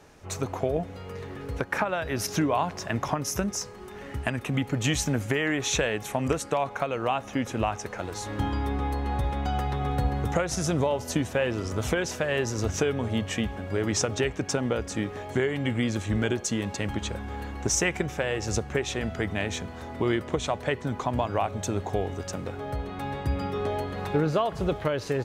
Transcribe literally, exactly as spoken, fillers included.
to the core. The color is throughout and constant, and it can be produced in various shades from this dark color right through to lighter colors. The process involves two phases. The first phase is a thermal heat treatment where we subject the timber to varying degrees of humidity and temperature. The second phase is a pressure impregnation where we push our patented compound right into the core of the timber. The result of the process